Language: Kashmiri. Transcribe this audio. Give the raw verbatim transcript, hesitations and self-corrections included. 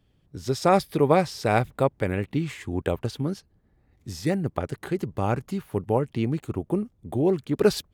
زٕ ساس تُرٛواہ safe cup penalty shoot outs منٛز زیننہٕ پتہٕ کھٔتۍ بھارتی فٹ بال ٹیمٕکۍ رکن گول کیپرس